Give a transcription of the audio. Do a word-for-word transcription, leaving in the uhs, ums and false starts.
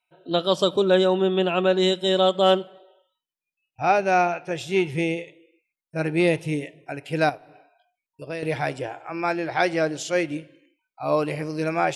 نقص كل يوم من عمله قيراطان. هذا تشديد في تربية الكلاب بغير حاجة. أما للحاجة للصيد أو لحفظ الماشية